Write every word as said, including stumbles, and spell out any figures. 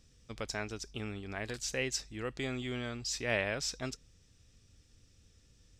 patented in United States, European Union, C I S, and